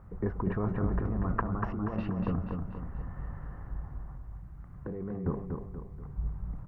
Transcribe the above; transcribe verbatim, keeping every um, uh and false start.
Escucho bastante que se llama Kamasi Washington. Tremendo.